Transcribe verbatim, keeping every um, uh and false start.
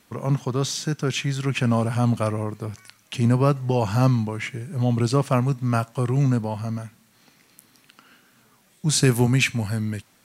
قرآن خدا سه تا چیز رو کنار هم قرار داد که اینا باید با هم باشه. امام رضا فرمود مقرون با همن. او سومیش مهمه.